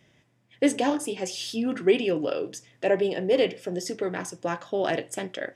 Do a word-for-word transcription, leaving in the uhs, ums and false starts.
This galaxy has huge radial lobes that are being emitted from the supermassive black hole at its center,